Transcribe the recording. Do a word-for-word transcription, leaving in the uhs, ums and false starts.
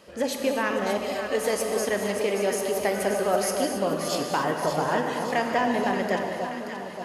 Zaśpiewamy zespół Srebrne Pierwiastki w tańcach dworskich, bo wsi bal to bal, prawda? My mamy też